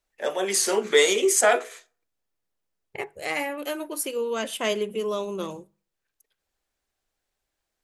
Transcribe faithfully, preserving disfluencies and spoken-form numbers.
É uma lição bem, sabe? É, é, eu não consigo achar ele vilão, não.